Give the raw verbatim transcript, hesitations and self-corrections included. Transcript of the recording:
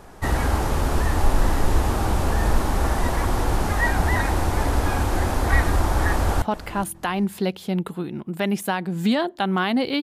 Podcast Dein Fleckchen Grün. Und wenn ich sage wir, dann meine ich